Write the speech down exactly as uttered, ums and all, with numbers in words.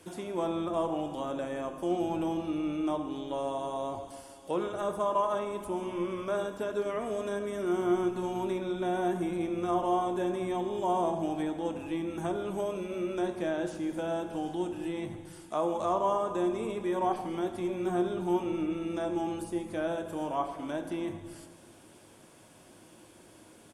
والأرض ليقولن الله قل أفرأيتم ما تدعون من دون الله إن أرادني الله بضر هل هن كاشفات ضره أو أرادني برحمة هل هن ممسكات رحمته